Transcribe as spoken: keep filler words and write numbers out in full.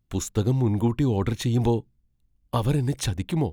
പുസ്തകം മുൻകൂട്ടി ഓഡർ ചെയ്യുമ്പോ അവർ എന്നെ ചതിക്കുമോ?